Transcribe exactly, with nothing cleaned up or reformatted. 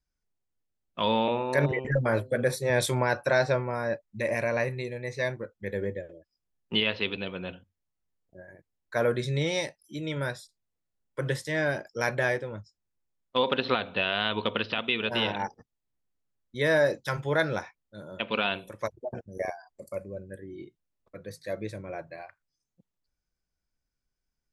Kan beda Oh, Mas, pedasnya Sumatera sama daerah lain di Indonesia kan ber- beda-beda Mas. iya sih benar-benar. Nah, kalau di sini ini Mas, pedasnya lada itu Mas. Oh, pedas lada, bukan pedas cabai berarti ya? Nah, ya campuran lah. Heeh. Campuran. Perpaduan ya, perpaduan dari pedas cabai sama lada.